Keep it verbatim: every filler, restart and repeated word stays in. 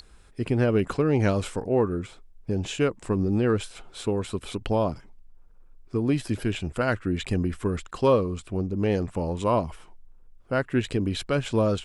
It can have a clearinghouse for orders and ship from the nearest source of supply. The least efficient factories can be first closed when demand falls off. Factories can be specialized